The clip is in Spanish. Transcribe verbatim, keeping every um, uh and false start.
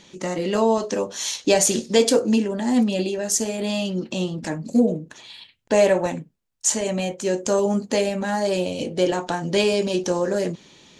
visitar el otro y así. De hecho, mi luna de miel iba a ser en, en Cancún, pero bueno, se metió todo un tema de, de la pandemia y todo lo demás.